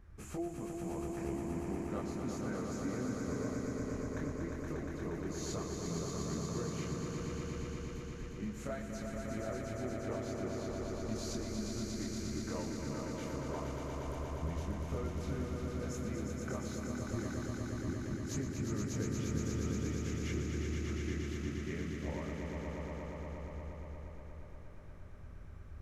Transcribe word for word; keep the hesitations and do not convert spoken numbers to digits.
Former King Augustus Nerus the Emperor could be thought of as something of regression. In fact, the age of Augustus is seen as the beginning of the Golden Age for Rome, and is referred to as the Augustan period, with particular attention to the literature produced in the Empire.